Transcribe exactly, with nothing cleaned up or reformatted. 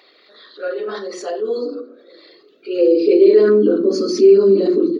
problemas de salud que generan los pozos ciegos y la